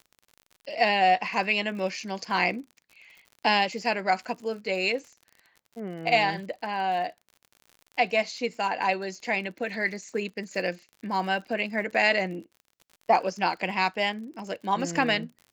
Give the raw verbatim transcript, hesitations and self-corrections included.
uh, having an emotional time. Uh, she's had a rough couple of days, Mm. and uh, I guess she thought I was trying to put her to sleep instead of Mama putting her to bed, and that was not going to happen. I was like, Mama's Mm. coming.